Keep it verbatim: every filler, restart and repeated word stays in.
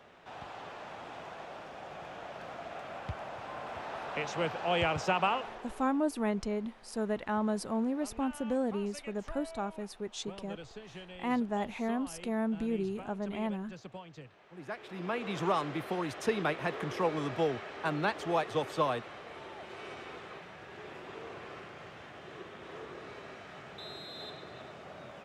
It's with Oyarzabal. The farm was rented so that Alma's only responsibilities were the post office which she well, kept and that harum-scarum beauty of an Anna. Well, he's actually made his run before his teammate had control of the ball, and that's why it's offside.